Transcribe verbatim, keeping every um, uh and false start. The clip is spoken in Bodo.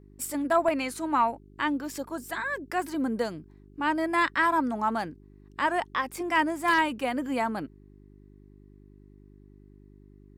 जों दावबायनाय समाव आं गोसोखौ जा गाज्रि मोनदों मानोना आराम नङामोन आरो आथिं गानो जायगायानो गैयामोन।